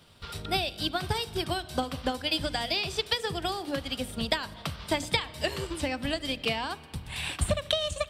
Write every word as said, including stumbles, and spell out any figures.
네, 이번 타이틀곡 너, 너 그리고 나를 십 배속으로 보여드리겠습니다. 자, 시작! 제가 불러드릴게요. 새롭게 시작!